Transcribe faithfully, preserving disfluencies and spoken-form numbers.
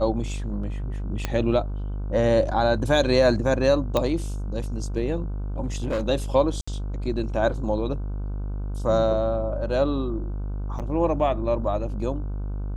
او مش مش مش مش حلو، لا. آه على دفاع الريال، دفاع الريال ضعيف ضعيف نسبيا، او مش ضعيف خالص، اكيد انت عارف الموضوع ده. فالريال حرفيا ورا بعض الاربع اهداف جم،